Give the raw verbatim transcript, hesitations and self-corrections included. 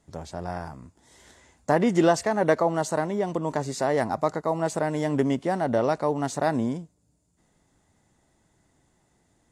Waalaikumsalam. Tadi jelaskan ada kaum Nasrani yang penuh kasih sayang. Apakah kaum Nasrani yang demikian adalah kaum Nasrani